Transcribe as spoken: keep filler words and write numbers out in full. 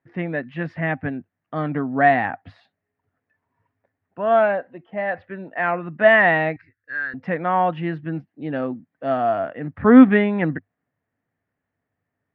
thing that just happened under wraps. But the cat's been out of the bag. Uh, technology has been, you know, uh, improving and